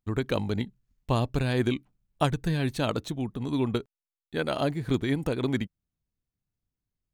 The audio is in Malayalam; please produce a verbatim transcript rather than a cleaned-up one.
ഞങ്ങളുടെ കമ്പനി പാപ്പരായതിൽ അടുത്തയാഴ്ച അടച്ചുപൂട്ടുന്നതുകൊണ്ട് ഞാൻ ആകെ ഹൃദയം തകർന്നിരി